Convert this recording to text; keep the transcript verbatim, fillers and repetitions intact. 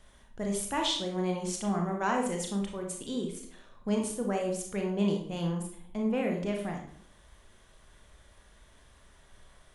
but especially when any storm arises from towards the east, whence the waves bring many things, and very different.